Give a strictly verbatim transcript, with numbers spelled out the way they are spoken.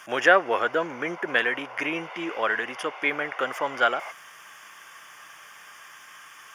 म्हज्या वहदम mint melody green tea ऑर्डरीचो payment confirm जाला?